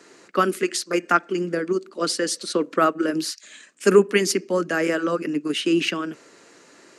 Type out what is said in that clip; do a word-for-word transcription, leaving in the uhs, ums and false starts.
conflicts by tackling the root causes to solve problems through principled dialogue and negotiation.